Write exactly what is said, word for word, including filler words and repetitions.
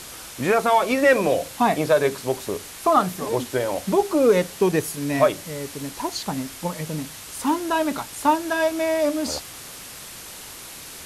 内田さんは以前もインサイド Xbox、はい、そうなんですよ。ご出演を。僕えっとですね、はい、えっとね確かねごめんえっとねさんだいめかさんだいめ エムシー